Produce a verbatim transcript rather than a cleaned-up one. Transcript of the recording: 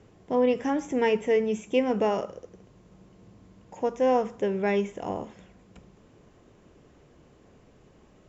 but when it comes to my turn you skim about quarter of the rice off.